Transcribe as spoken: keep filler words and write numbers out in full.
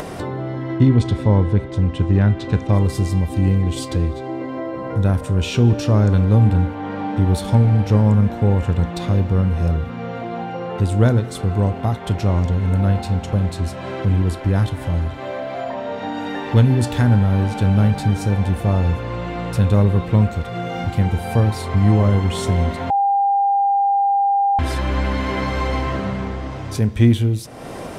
He was to fall victim to the anti-Catholicism of the English state, and after a show trial in London, he was hung, drawn and quartered at Tyburn Hill. His relics were brought back to Drogheda in the nineteen twenties when he was beatified. When he was canonised in nineteen seventy-five, Saint Oliver Plunkett became the first new Irish saint. Saint Peter's